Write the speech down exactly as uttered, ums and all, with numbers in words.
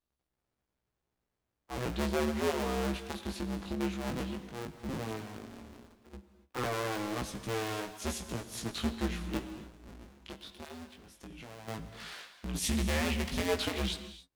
Le deuxième jour, euh, je pense que c'est mon premier jour en Égypte pour le coup. Euh, euh, là, c'était, tu sais, c'était ce truc que je voulais de toute ma vie, tu vois, c'était genre, euh, c'est des voyages, mais qu'il y a des trucs que je...